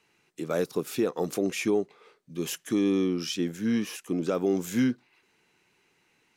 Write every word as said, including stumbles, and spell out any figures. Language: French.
Il va être fait en fonction de ce que j'ai vu, ce que nous avons vu